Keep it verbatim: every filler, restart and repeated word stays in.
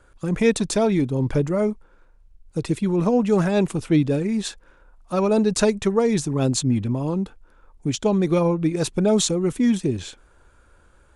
I am here to tell you, Don Pedro, that if you will hold your hand for three days, I will undertake to raise the ransom you demand, which Don Miguel de Espinosa refuses."